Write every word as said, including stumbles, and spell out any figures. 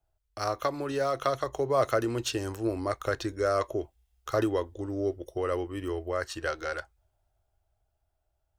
Akamuli ak'akakobe akalimu kyenvu mu makkati gaako kali waggulu w'obukoola bubiri obwa kiragala.